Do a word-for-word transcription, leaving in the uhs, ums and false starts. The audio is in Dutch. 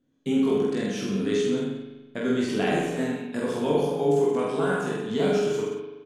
incompetent journalisme, hebben misleid en hebben gelogen over wat later juist de